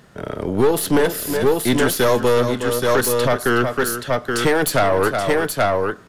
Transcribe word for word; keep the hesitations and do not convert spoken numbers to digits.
Uh, Will Smith, Will Smith, Idris Elba, Idris Elba, Chris Tucker, Chris Tucker, Terrence Howard, Terrence Howard.